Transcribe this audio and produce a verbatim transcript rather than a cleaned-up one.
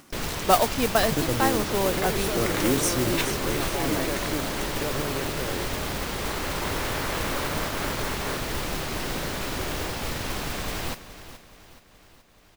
But okay, but at the same time also, I mean, are you serious?